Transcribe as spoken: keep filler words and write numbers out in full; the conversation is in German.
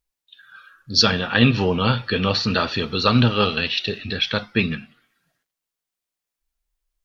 Seine Einwohner genossen dafür besondere Rechte in der Stadt Bingen.